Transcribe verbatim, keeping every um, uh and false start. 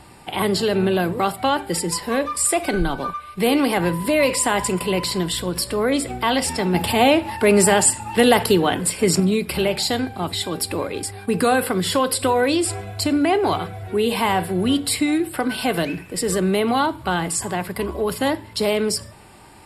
Angela Miller Rothbart, this is her second novel. Then we have a very exciting collection of short stories. Alistair Mackay brings us The Lucky Ones, his new collection of short stories. We go from short stories to memoir. We have We Two from Heaven. This is a memoir by South African author James